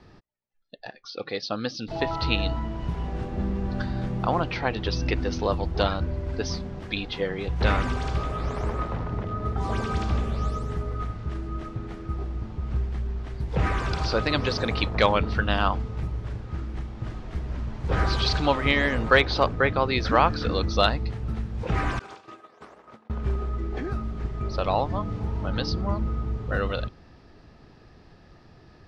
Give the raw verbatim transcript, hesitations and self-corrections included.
X. Okay, so I'm missing fifteen. I want to try to just get this level done, this beach area done. So I think I'm just gonna keep going for now. So just come over here and break break all these rocks. It looks like. Is that all of them? Am I missing one? Right over there.